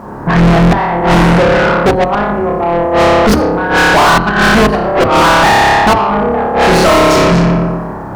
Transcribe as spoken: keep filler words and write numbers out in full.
把你们带来给我妈给我把我，不是我妈，我阿妈，因为我讲我阿妈，然后我阿妈就这样去收金。